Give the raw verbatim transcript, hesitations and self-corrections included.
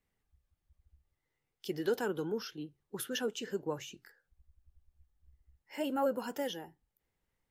Kiedy dotarł do muszli, usłyszał cichy głosik. Hej, mały bohaterze!